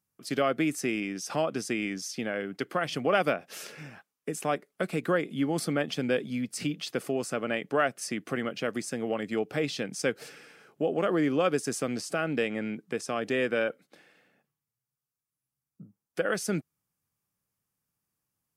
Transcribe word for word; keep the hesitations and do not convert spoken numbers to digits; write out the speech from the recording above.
to diabetes, heart disease, you know, depression, whatever. It's like, okay, great. You also mentioned that you teach the four seven eight breath to pretty much every single one of your patients. So what, what I really love is this understanding and this idea that there are some